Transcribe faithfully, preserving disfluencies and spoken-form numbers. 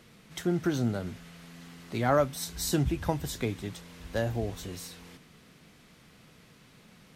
To imprison them, the Arabs simply confiscated their horses.